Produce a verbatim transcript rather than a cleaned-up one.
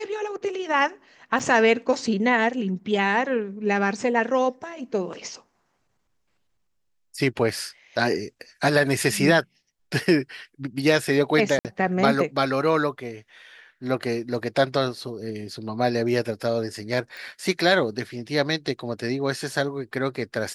vio la utilidad a saber cocinar, limpiar, lavarse la ropa y todo eso. Sí, pues, a, eh, a la Mm, necesidad. Ya se dio cuenta, valo- exactamente. valoró lo que, lo que, lo que tanto su, eh, su mamá le había tratado de enseñar. Sí, claro, definitivamente, como te digo, eso es algo que creo que